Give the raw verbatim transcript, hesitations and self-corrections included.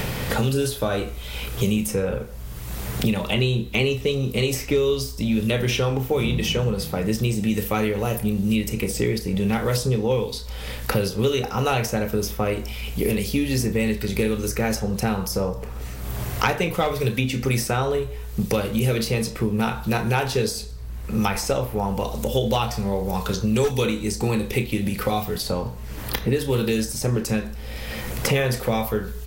come to this fight. You need to, you know, any anything, any skills that you've never shown before, you need to show in this fight. This needs to be the fight of your life. You need to take it seriously. Do not rest on your laurels. Because really, I'm not excited for this fight. You're in a huge disadvantage because you got to go to this guy's hometown. So I think Crawford's going to beat you pretty soundly, but you have a chance to prove not not not just myself wrong, but the whole boxing world wrong, because nobody is going to pick you to beat Crawford. So it is what it is. December tenth, Terrence Crawford.